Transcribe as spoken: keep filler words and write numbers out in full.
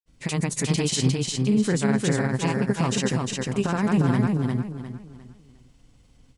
transportation, infrastructure, agriculture, the environment.